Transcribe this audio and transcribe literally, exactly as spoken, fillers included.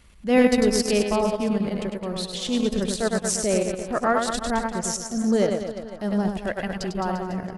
There to escape all human intercourse, she with her servants stayed, her arts to practice, and lived, and left her empty body there.